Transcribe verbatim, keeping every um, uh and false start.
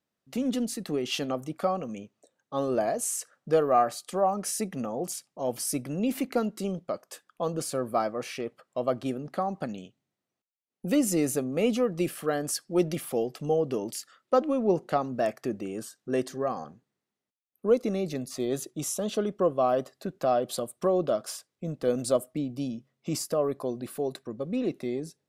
contingent situation of the economy, unless there are strong signals of significant impact on the survivorship of a given company. This is a major difference with default models, but we will come back to this later on. Rating agencies essentially provide two types of products in terms of P D, historical default probabilities,